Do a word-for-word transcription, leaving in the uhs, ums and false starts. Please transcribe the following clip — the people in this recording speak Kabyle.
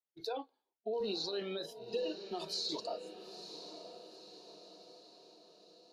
ur neẓri ma tedder neɣ tesselqaf.